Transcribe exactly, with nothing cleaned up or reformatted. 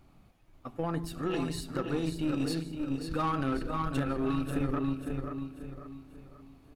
Upon its release, the way it is garnered generally favorable.